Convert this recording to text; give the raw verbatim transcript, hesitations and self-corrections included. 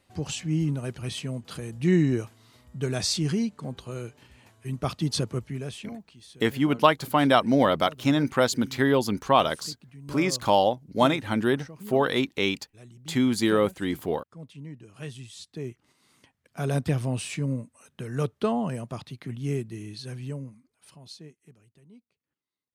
poursuit une répression très dure de la Syrie contre une partie de sa population. If you would like to find out more about Canon Press materials and products, please call one eight hundred, four eight eight, two zero three four. Continue de résister à l'intervention de l'OTAN et en particulier des avions français et britanniques.